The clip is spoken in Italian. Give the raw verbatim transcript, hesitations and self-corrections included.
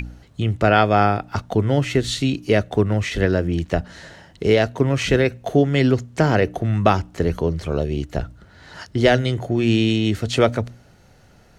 imparava a conoscersi e a conoscere la vita e a conoscere come lottare, combattere contro la vita. Gli anni in cui faceva cap-